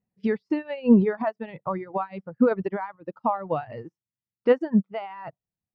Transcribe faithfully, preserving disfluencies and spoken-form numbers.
if you're suing your husband or your wife or whoever the driver of the car was, doesn't that